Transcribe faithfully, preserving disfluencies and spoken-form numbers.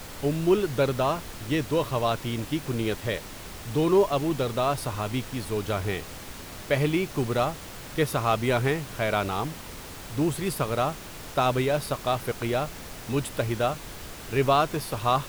उम्मुल दरदा ये दो ख़वातीन की कुनियत है। दोनों अबू दरदा सहाबी की ज़ौजा हैं। पहली कुबरा के सहाबिया हैं खैरा नाम, दूसरी सगरा ताबिया सक़ाफ़िक़िया मुजतहिदा रिवात सहाह